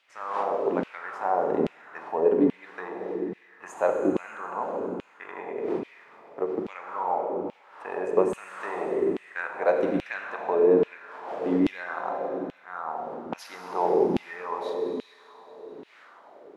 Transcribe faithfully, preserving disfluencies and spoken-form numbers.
la cabeza de, de poder vivir, de, de estar jugando, ¿no? Eh, creo que para uno es bastante gratificante poder vivir a, a, haciendo videos